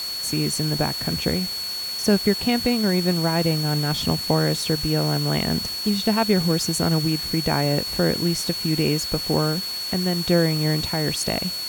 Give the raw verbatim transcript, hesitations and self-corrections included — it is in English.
sees in the backcountry. So if you're camping or even riding on national forest or B L M land, you should have your horses on a weed-free diet for at least a few days before and then during your entire stay.